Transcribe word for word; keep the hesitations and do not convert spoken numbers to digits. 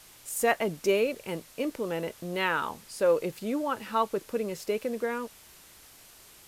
Set a date and implement it now. So if you want help with putting a stake in the ground,